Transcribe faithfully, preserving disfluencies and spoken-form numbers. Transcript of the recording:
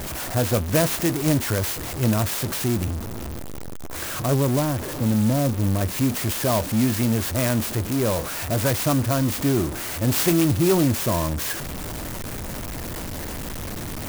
has a vested interest in us succeeding. I relax and imagine my future self using his hands to heal, as I sometimes do, and singing healing songs.